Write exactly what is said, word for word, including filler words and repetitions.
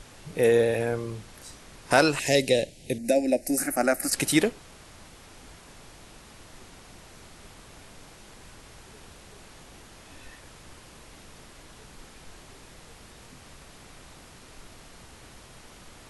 آم، هل حاجة الدولة بتصرف عليها فلوس كتيرة؟